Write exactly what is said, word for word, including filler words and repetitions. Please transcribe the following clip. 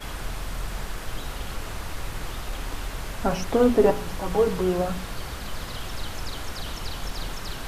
А что это рядом с тобой было?